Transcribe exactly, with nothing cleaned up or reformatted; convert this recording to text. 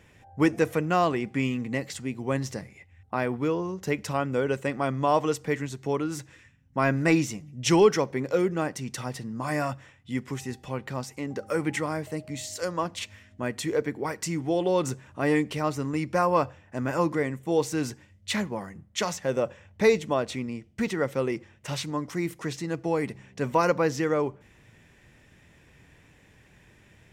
With the finale being next week Wednesday, I will take time though to thank my marvelous Patreon supporters, my amazing, jaw-dropping Ode Night Titan Maya. You pushed this podcast into overdrive, thank you so much. My two epic White Tea Warlords, Ione Cows and Lee Bauer, and my Elgrey Enforcers, Chad Warren, Just Heather, Paige Marcini, Peter Raffelli, Tasha Moncrief, Christina Boyd, Divided by Zero,